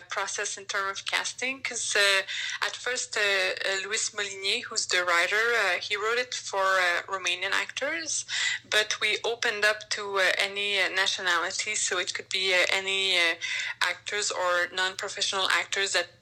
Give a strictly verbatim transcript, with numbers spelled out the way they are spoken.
process in terms of casting, because uh, at first uh, uh, Louis Molinier, who's the writer, uh, he wrote it for uh, Romanian actors, but we opened up to uh, any uh, nationality, so it could be uh, any uh, actors or non-professional actors that